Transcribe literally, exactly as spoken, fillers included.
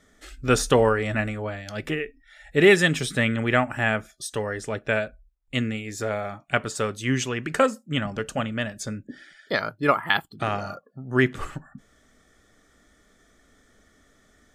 the story in any way. Like it, it is interesting, and we don't have stories like that in these uh, episodes usually because, you know, they're twenty minutes and yeah, you don't have to do uh, that. Re-